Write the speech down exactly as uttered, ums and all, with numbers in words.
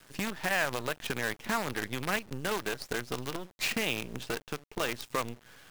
If you have a lectionary calendar, you might notice there's a little change that took place from